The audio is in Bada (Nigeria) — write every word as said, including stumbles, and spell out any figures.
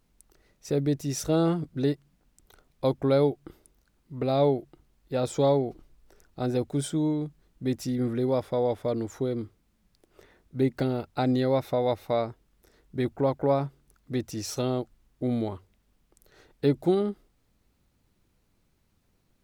Sebetisen ble, oklew, blau, yaswaw, anzekusu, betimbele wafa wafa nufuem, bekan anie wafa wafa, beklua-klua, betisen umua, ekun